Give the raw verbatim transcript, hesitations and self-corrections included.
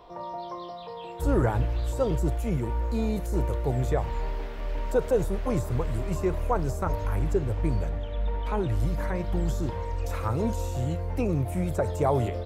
自然甚至具有医治的功效。这正是为什么有一些患上癌症的病人，他离开都市，长期定居在郊野。